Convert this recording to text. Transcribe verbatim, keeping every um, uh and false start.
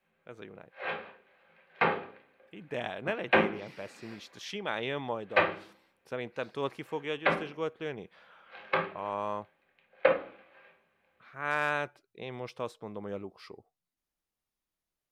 Ez a United. Hidd el, ne legyél ilyen pessimista. Simán jön majd a... Szerintem tudod, ki fogja a győztes gólt lőni? A... Hát, én most azt mondom, hogy a Luke Shaw.